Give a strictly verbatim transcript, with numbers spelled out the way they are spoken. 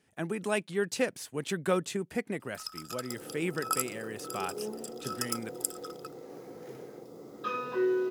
And we'd like your tips. What's your go-to picnic recipe? What are your favorite Bay Area spots to bring the...